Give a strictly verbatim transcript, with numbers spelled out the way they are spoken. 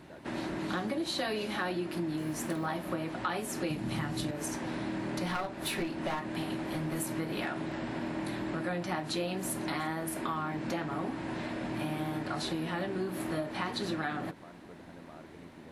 I'm going to show you how you can use the LifeWave IceWave patches to help treat back pain in this video. We're going to have James as our demo, and I'll show you how to move the patches around.